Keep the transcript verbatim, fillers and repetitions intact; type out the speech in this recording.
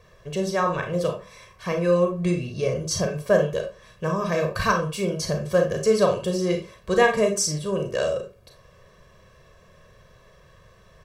就是要买那种含有铝盐成分的，然后还有抗菌成分的，这种就是不但可以止住你的